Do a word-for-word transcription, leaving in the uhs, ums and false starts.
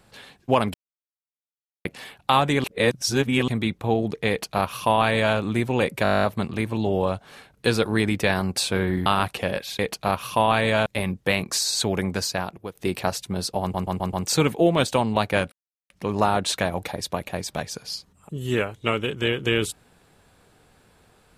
what I'm are there Zivia can be pulled at a higher level, at government level, or is it really down to market at a higher and banks sorting this out with their customers on, on, on, on sort of almost on like a large-scale case-by-case basis? Yeah, no, there, there, there's